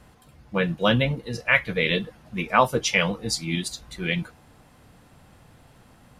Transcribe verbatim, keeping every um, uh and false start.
When blending is activated, the alpha channel is used to encode.